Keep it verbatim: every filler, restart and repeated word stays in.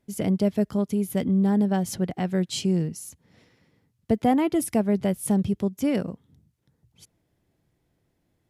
and difficulties that none of us would ever choose. But then I discovered that some people do.